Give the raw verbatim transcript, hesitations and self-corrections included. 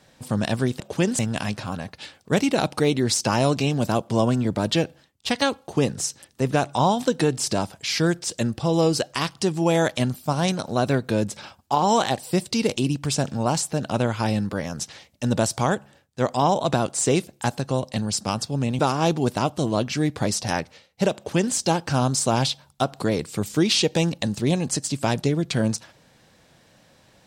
From everything Quince, iconic. Ready to upgrade your style game without blowing your budget? Check out Quince. They've got all the good stuff, shirts and polos, activewear, and fine leather goods, all at fifty to eighty percent less than other high-end brands. And the best part? They're all about safe, ethical, and responsible manufacturing. Vibe without the luxury price tag. Hit up quince.com slash upgrade for free shipping and three sixty-five day returns.